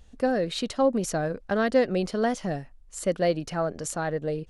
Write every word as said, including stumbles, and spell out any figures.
Go, she told me so, and I don't mean to let her," said Lady Talent decidedly.